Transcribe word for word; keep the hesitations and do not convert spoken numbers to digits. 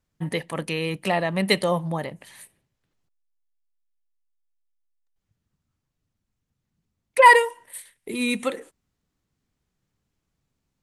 antes, porque claramente todos mueren. Y por-